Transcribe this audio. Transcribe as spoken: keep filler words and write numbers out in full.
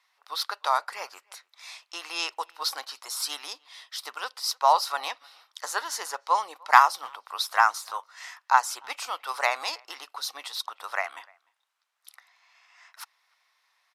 отпуска този кредит. Или отпуснатите сили ще бъдат използвани, за да се запълни празното пространство, асипичното време или космическото време.